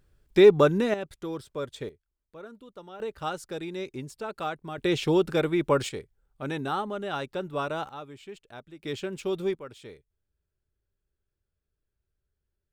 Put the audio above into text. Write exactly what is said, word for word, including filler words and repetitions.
તે બંને app stores પર છે, પરંતુ તમારે ખાસ કરીને ઇન્સ્ટાકાર્ટ માટે શોધ કરવી પડશે અને નામ અને આયકન દ્વારા આ વિશિષ્ટ એપ્લિકેશન શોધવી પડશે.